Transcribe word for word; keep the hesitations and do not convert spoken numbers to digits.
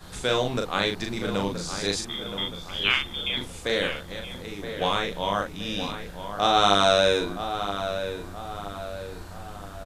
film that I didn't even know existed. Fair, F A Y R E. Uh,